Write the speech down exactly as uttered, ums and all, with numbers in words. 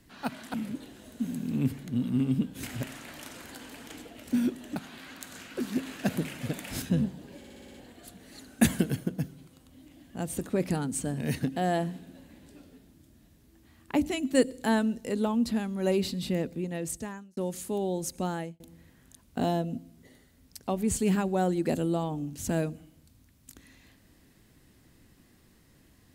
That's the quick answer. Uh, I think that um, a long-term relationship, you know, stands or falls by um, obviously how well you get along. So